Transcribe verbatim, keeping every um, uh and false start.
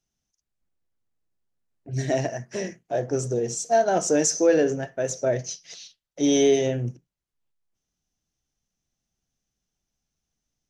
Vai com os dois. Ah, não, são escolhas, né? Faz parte. E